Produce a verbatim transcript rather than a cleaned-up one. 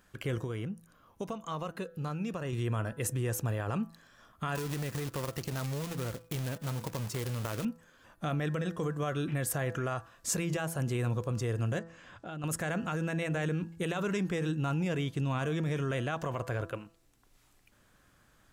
കേൾക്കുകയും ഒപ്പം അവർക്ക് നന്ദി പറയുകയുമാണ് എസ് ബി എസ് മലയാളം. ആരോഗ്യമേഖലയിൽ പ്രവർത്തിക്കുന്ന മൂന്ന് പേർ ഇന്ന് നമുക്കൊപ്പം ചേരുന്നുണ്ടാകും. മെൽബണിൽ കോവിഡ് വാർഡിൽ നഴ്സായിട്ടുള്ള ശ്രീജ സഞ്ജയ് നമുക്കൊപ്പം ചേരുന്നുണ്ട്. നമസ്കാരം. ആദ്യം തന്നെ എന്തായാലും എല്ലാവരുടെയും പേരിൽ നന്ദി അറിയിക്കുന്നു ആരോഗ്യമേഖലയിലുള്ള എല്ലാ പ്രവർത്തകർക്കും.